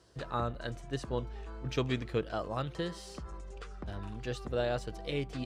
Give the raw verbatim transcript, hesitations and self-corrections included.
and enter this one, which will be the code Atlantis. Um, just over there, so it's A T